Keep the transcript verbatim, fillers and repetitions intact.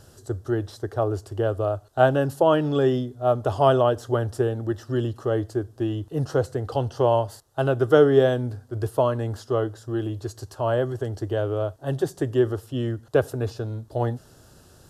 to bridge the colours together. And then finally, um, the highlights went in, which really created the interesting contrast. And at the very end, the defining strokes, really just to tie everything together and just to give a few definition points.